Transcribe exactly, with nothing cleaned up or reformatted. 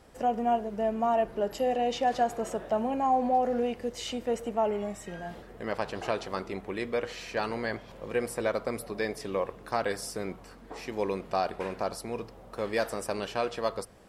Extraordinar de mare plăcere și această săptămână a umorului, cât și festivalul în sine. Noi mai facem și altceva în timpul liber și anume vrem să le arătăm studenților care sunt și voluntari, voluntari smurd, că viața înseamnă și altceva, că